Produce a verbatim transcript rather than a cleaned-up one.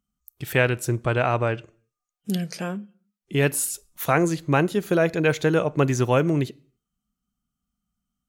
gefährdet sind bei der Arbeit. Ja, klar. Jetzt fragen sich manche vielleicht an der Stelle, ob man diese Räumung nicht